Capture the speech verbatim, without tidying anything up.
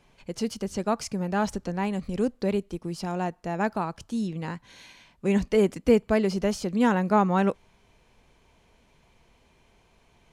et sa ütlesid, et see kakskümmend aastat on läinud nii ruttu, eriti kui sa oled väga aktiivne või noh, teed, teed paljusid asju, et mina olen ka oma elu